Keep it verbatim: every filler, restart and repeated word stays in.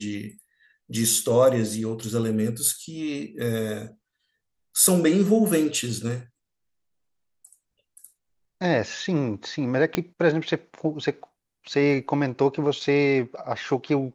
de, de histórias e outros elementos que é, são bem envolventes, né? É, sim, sim, mas é que, por exemplo, você, você, você comentou que você achou que o,